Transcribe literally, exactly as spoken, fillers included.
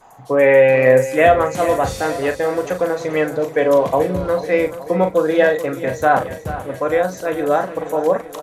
Pues ya he avanzado bastante, ya tengo mucho conocimiento, pero aún no sé cómo podría empezar. ¿Me podrías ayudar, por favor?